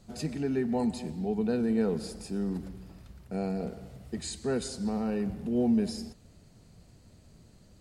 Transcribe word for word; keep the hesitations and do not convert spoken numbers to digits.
I particularly wanted, more than anything else, to uh, express my warmest